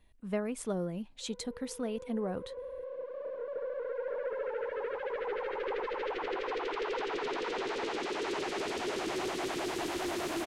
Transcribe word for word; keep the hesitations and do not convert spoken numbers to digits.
Very slowly, she took her slate and wrote.